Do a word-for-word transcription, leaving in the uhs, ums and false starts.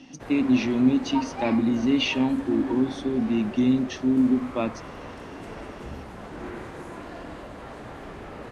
State geometric stabilization could also be gained through loop patterns.